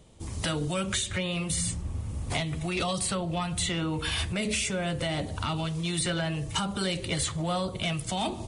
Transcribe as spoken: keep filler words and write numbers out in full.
the work streams, and we also want to make sure that our New Zealand public is well informed